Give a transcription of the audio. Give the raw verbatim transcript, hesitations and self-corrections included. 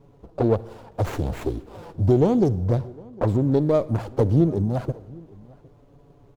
القوة السياسية. دلالة ده اظننا محتاجين ان احنا